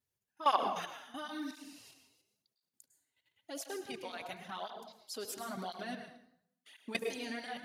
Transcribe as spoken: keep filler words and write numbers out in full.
Oh, um, there's been people I can help, so it's not a moment. With the internet,